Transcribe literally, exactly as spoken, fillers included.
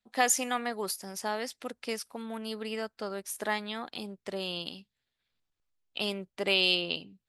casi no me gustan, ¿sabes? Porque es como un híbrido todo extraño entre, entre